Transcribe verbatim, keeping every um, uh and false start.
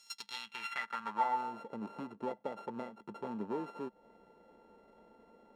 The paint is stuck on the walls, and you see the blockbuster match between the roosters.